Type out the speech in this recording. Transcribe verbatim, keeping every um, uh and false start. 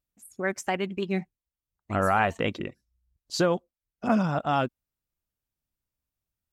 We're excited to be here. Thanks. All right. Thank you. So, uh, uh,